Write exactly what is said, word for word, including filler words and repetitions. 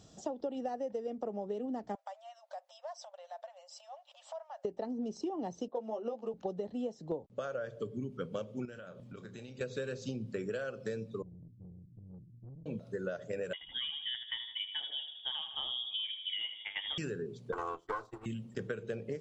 Las autoridades deben promover una campaña educativa sobre la prevención y formas de transmisión, así como los grupos de riesgo. Para estos grupos más vulnerables, lo que tienen que hacer es integrar dentro de la generación líderes de la sociedad civil que pertenecen